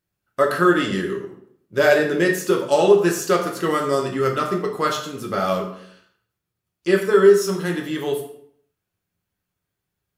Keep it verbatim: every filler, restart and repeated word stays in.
occur to you that in the midst of all of this stuff that's going on that you have nothing but questions about, if there is some kind of evil